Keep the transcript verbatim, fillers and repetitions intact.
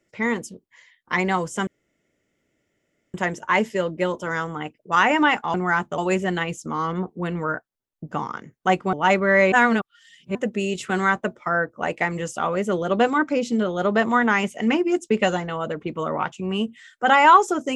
parents, I know some, sometimes I feel guilt around like, why am I when we're at the, always a nice mom when we're gone? Like when library, I don't know, at the beach, when we're at the park, like I'm just always a little bit more patient, a little bit more nice. And maybe it's because I know other people are watching me, but I also think